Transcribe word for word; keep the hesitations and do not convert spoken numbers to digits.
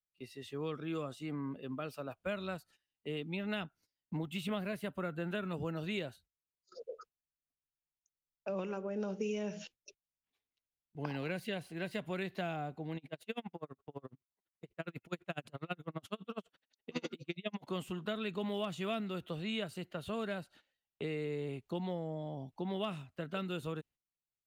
que se llevó el río allí en, en Balsa Las Perlas. Eh, Mirna, muchísimas gracias por atendernos. Buenos días. Hola, buenos días. Bueno, gracias, gracias por esta comunicación, por, por estar dispuesta a charlar con nosotros. Eh, y queríamos consultarle cómo va llevando estos días, estas horas, eh, cómo, cómo va tratando de sobre